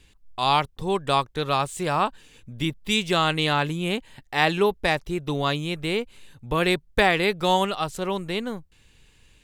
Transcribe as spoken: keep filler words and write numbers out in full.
Ortho doctor आसेआ दित्ती जाने आह्‌लियें एलोपैथी दोआइयें दे बड़े भैड़े गौण असर होंदे न।